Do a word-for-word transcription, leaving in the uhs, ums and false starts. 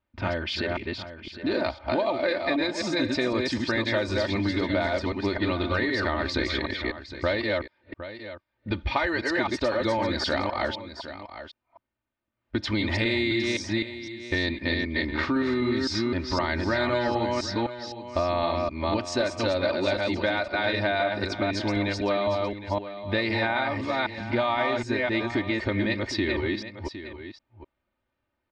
entire city. This, yeah, well, I, and this is a tale of two franchises when we go back to, you know, the Braves conversation, right? Yeah, right. Yeah. The Pirates could start going this route between Hayes and, and, and Cruz and Brian Reynolds. Um, what's that? Uh, that lefty bat they have that's been swinging it well. They have guys that they could commit to.